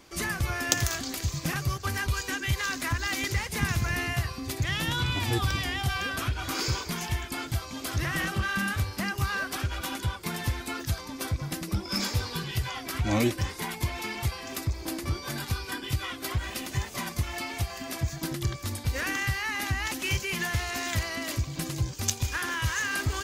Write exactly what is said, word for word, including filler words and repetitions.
Ahí.